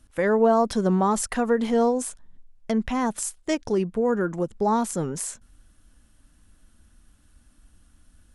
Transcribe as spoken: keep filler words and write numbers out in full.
Farewell to the moss-covered hills and paths thickly bordered with blossoms.